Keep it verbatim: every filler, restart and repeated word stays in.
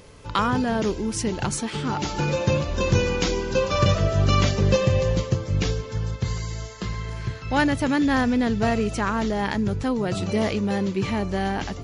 على رؤوس الأصحاء. ونتمنى من الباري تعالى أن نتوج دائما بهذا